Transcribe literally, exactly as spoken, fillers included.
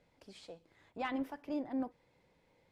كليشيه، يعني مفكرين انه